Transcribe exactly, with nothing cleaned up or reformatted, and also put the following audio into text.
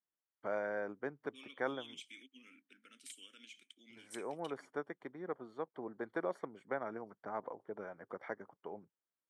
فالبنت كله كله بتتكلم. مش بيقوموا البنات الصغيرة مش بتقوم مش للست بيقوموا الكبيرة. للستات الكبيرة بالظبط، والبنتين أصلا مش باين عليهم التعب أو كده، يعني كانت حاجة كنت أم.